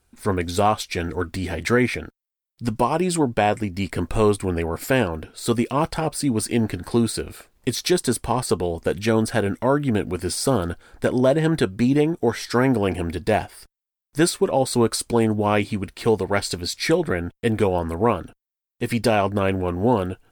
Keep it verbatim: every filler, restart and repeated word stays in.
from exhaustion or dehydration. The bodies were badly decomposed when they were found, so the autopsy was inconclusive. It's just as possible that Jones had an argument with his son that led him to beating or strangling him to death. This would also explain why he would kill the rest of his children and go on the run. If he dialed nine one one,